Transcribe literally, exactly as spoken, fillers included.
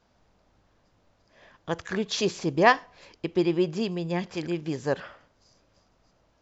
отключи себя и переведи меня телевизор